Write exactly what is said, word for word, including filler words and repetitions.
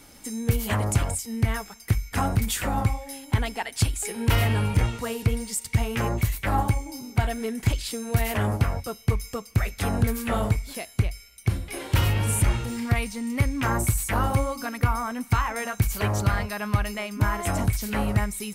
To me, had a taste and now I got control. And I gotta chase it, man, I'm waiting just to paint it gold. But I'm impatient when I'm b-b-b-breaking the mold. Yeah, yeah. There's something raging in my soul. Gonna go on and fire it up till each line got a modern day Midas touch and leave M Cs